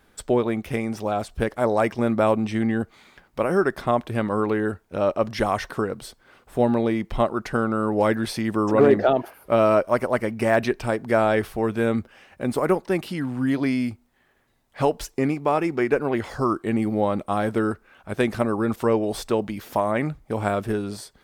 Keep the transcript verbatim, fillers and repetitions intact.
spoiling Kane's last pick. I like Lynn Bowden Junior, but I heard a comp to him earlier uh, of Josh Cribbs, formerly punt returner, wide receiver, it's running uh, like, like a gadget type guy for them. And so I don't think he really helps anybody, but he doesn't really hurt anyone either. I think Hunter Renfrow will still be fine. He'll have his